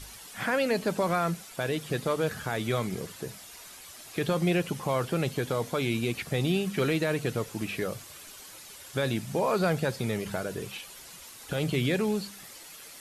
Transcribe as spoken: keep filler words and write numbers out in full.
همین اتفاق هم برای کتاب خیام میفته. کتاب میره تو کارتون کتاب‌های یک پنی جلوی در کتاب فروشی‌ها، ولی بازم کسی نمیخردش، تا اینکه یه روز